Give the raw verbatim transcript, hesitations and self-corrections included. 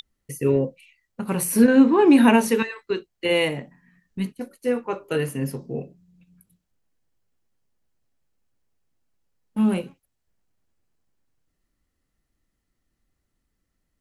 ですよ。だからすごい見晴らしが良くって、めちゃくちゃ良かったですね、そこ。はい。